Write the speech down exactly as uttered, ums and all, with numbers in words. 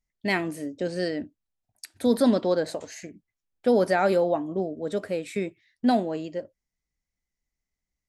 那样子，就是做这么多的手续。就我只要有网络，我就可以去弄我一的